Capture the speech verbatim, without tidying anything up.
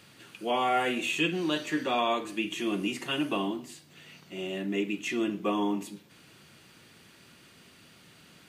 Why you shouldn't let your dogs be chewing these kind of bones, and maybe chewing bones